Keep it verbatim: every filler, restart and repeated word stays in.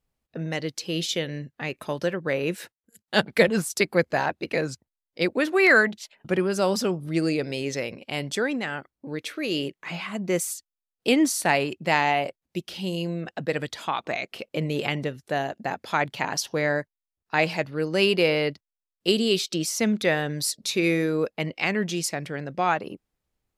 a meditation. I called it a rave. I'm going to stick with that because it was weird, but it was also really amazing. And during that retreat, I had this insight that became a bit of a topic in the end of the that podcast, where I had related A D H D symptoms to an energy center in the body.